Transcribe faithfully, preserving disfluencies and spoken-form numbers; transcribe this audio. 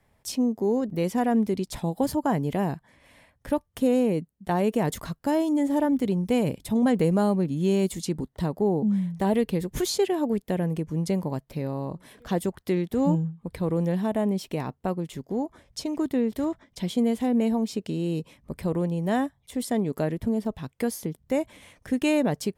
친구, 내 사람들이 적어서가 아니라 그렇게 나에게 아주 가까이 있는 사람들인데 정말 내 마음을 이해해 주지 못하고 음. 나를 계속 푸시를 하고 있다는 게 문제인 것 같아요. 가족들도 음. 뭐 결혼을 하라는 식의 압박을 주고 친구들도 자신의 삶의 형식이 뭐 결혼이나 출산 육아를 통해서 바뀌었을 때 그게 마치